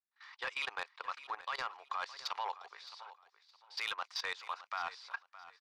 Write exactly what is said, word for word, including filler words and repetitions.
ja ilmeettömät kuin ajanmukaisissa valokuvissa. Silmät seisovat päässä.